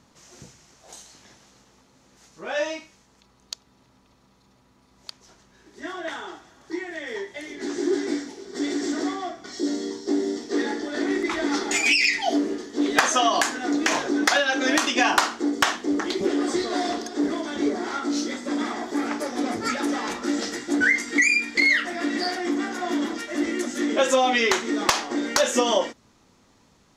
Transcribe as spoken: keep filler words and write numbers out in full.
Ready? Y ahora viene el shot de la culerítica. ¡Eso! ¡Vaya la culerítica! ¡Eso, mami! ¡Eso!